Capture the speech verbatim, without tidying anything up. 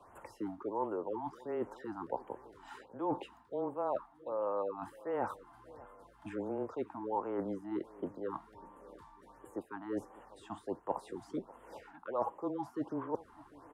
C'est une commande vraiment très très importante. Donc on va euh, faire, je vais vous montrer comment réaliser eh bien, ces falaises sur cette portion-ci. Alors commencez toujours